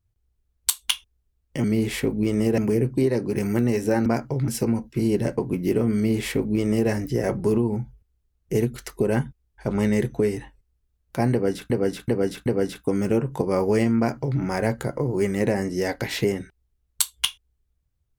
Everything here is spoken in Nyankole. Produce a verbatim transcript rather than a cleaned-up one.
Amaisho giine erangi erikwiragura erimu nezaana omupiira ogugire omu maisho gwiine erangi ya bururu, erikutukura hamwe n'erikwera kandi bagikomire orukoba rw'emba omu maraka orwine erangi ya kashenda.